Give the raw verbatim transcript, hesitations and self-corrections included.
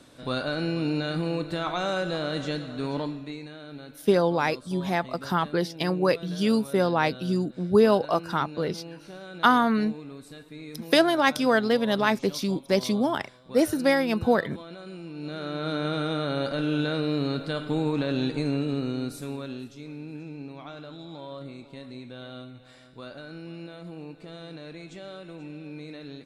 feel like you have accomplished and what you feel like you will accomplish. Um, feeling like you are living a life that you that you want. This is very important.